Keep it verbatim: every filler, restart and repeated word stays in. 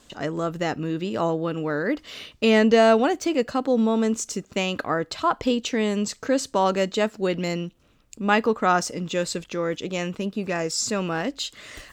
I love that movie, all one word. And I uh, want to take a couple moments to thank our top patrons, Chris Balga, Jeff Woodman, Michael Cross, and Joseph George. Again, thank you guys so much.